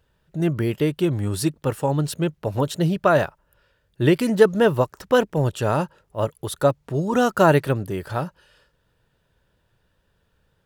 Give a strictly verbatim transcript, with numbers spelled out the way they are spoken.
अपने बेटे के म्यूज़िक परफ़ॉर्मेंस में पहुँच नहीं पाया, लेकिन जब मैं वक्त पर पहुँचा और उसका पूरा कार्यक्रम देखा